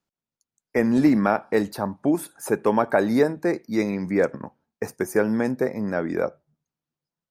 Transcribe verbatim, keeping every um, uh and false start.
En Lima el champús se toma caliente y en invierno, especialmente en Navidad.